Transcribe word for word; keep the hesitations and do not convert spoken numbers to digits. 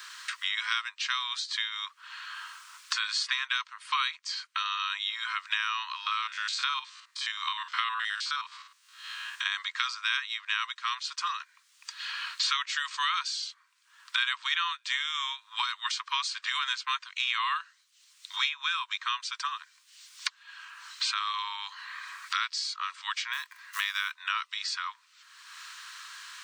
You haven't chose to to stand up and fight. Uh, you have now allowed yourself to overpower yourself. And because of that, you've now become Satan. So true for us, that if we don't do what we're supposed to do in this month of E R, we will become Satan. So, that's unfortunate. May that not be so.